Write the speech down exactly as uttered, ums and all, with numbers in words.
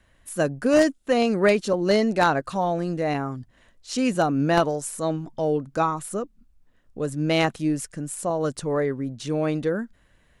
It's a good thing Rachel Lynn got a calling down. She's a meddlesome old gossip, was Matthew's consolatory rejoinder.